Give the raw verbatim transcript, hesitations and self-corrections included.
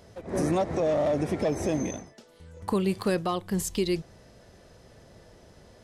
It's not a difficult thing. Koliko je balkanski region